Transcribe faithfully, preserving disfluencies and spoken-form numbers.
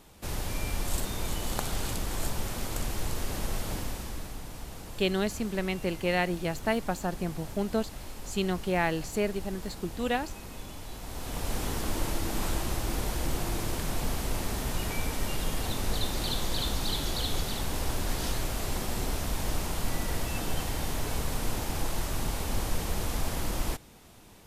Que no es simplemente el quedar y ya está y pasar tiempo juntos, sino que al ser diferentes culturas,